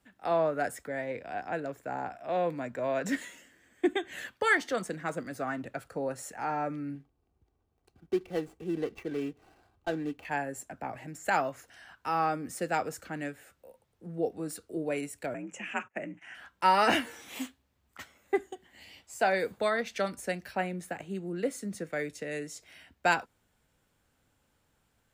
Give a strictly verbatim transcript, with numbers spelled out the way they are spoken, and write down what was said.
Oh, that's great. I, I love that. Oh, my God. Boris Johnson hasn't resigned, of course, um, because he literally only cares about himself. Um, so that was kind of what was always going to happen. Uh, so Boris Johnson claims that he will listen to voters, but